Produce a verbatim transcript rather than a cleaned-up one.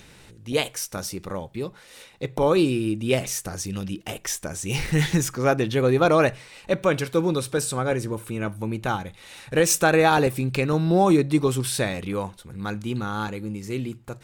di ecstasy proprio, e poi di estasi, no di ecstasy, scusate il gioco di parole, e poi a un certo punto spesso magari si può finire a vomitare. Resta reale finché non muoio, e dico sul serio, insomma il mal di mare, quindi sei lì,